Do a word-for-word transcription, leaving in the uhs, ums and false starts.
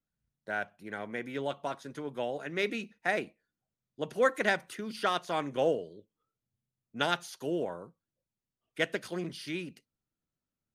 that, you know, maybe you luck box into a goal, and maybe, hey, Laporte could have two shots on goal, not score, get the clean sheet,